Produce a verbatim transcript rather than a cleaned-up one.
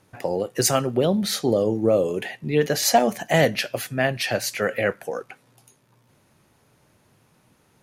Chapel is on Wilmslow Road near the south edge of Manchester Airport.